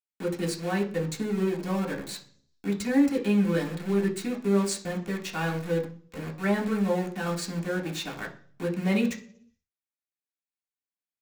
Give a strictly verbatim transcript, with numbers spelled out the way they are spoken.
with his wife and two little daughters, returned to England, where the two girls spent their childhood in a rambling old house in Derbyshire, with many